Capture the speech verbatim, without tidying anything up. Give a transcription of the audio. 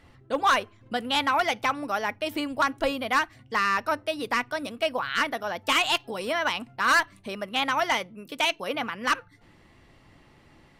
Đúng rồi, mình nghe nói là trong gọi là cái phim One Piece này đó là có cái gì ta, có những cái quả người ta gọi là trái ác quỷ á mấy bạn. Đó, thì mình nghe nói là cái trái ác quỷ này mạnh lắm.